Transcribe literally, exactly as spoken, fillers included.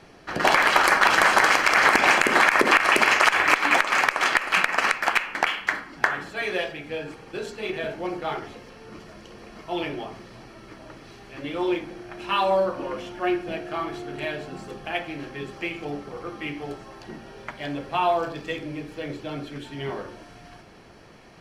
I say that because this state has one congressman, only one. And the only power or strength that congressman has is the backing of his people or her people and the power to take and get things done through seniority.